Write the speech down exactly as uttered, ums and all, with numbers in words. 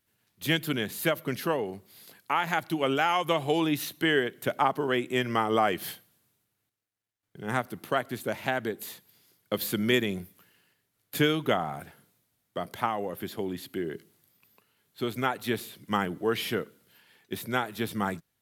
gentleness, self-control, I have to allow the Holy Spirit to operate in my life. And I have to practice the habits of submitting to God by power of his Holy Spirit. So it's not just my worship. It's not just my